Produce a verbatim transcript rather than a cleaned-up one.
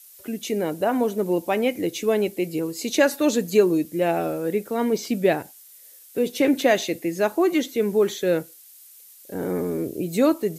включена, да, можно было понять, для чего они это делают. Сейчас тоже делают для рекламы себя. То есть чем чаще ты заходишь, тем больше э, идет